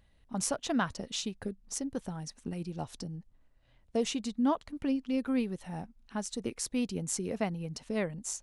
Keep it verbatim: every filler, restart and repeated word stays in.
On such a matter she could sympathise with Lady Lufton, though she did not completely agree with her as to the expediency of any interference.